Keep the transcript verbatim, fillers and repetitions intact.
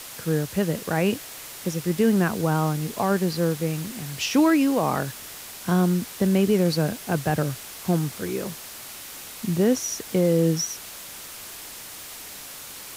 career pivot, right? Because if you're doing that well and you are deserving, and I'm sure you are, um, then maybe there's a, a better home for you. This is